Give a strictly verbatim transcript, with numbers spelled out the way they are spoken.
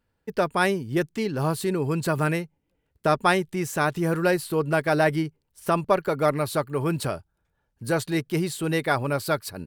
तपाईँ यत्ति लहसिनुहुन्छ भने तपाईँ ती साथीहरूलाई सोध्नका लागि सम्पर्क गर्न सक्नुहुन्छ जसले केही सुनेका हुन सक्छन्।